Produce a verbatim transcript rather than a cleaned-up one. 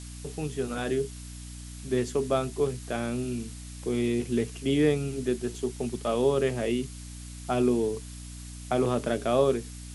funcionarios de esos bancos están, pues le escriben desde sus computadores ahí a los, a los atracadores.